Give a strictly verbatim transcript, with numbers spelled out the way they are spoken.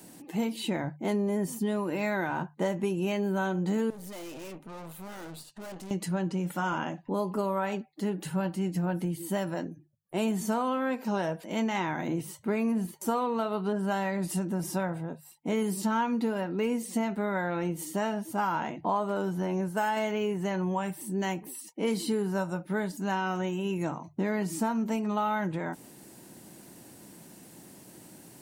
picture in this new era that begins on Tuesday, April first, twenty twenty-five, will go right to twenty twenty-seven. A solar eclipse in Aries brings soul-level desires to the surface. It is time to at least temporarily set aside all those anxieties and what's next issues of the personality ego. There is something larger